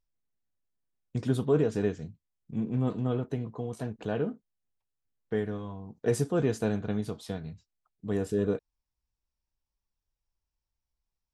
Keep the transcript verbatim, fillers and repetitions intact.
Incluso podría ser ese. No, no lo tengo como tan claro, pero ese podría estar entre mis opciones. Voy a hacer,